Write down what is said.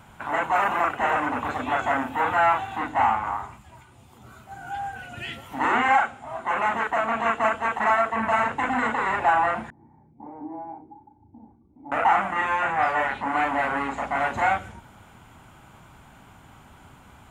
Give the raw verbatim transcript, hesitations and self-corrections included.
Lebaran berjalan untuk kesebelasan zona utama. Dia telah ditanggung target lawan kembali tim itu namun berambil oleh pemain dari Saparaja.